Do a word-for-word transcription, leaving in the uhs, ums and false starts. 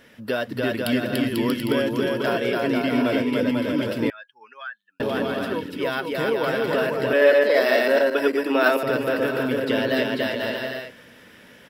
ዳትግር ጊዜዎች በታሪክ እንዲመለከት ምክንያት ሆነዋል። ኢትዮጵያ ከህወሓት ጋር በህግ ማስቀመጥ ይቻላል።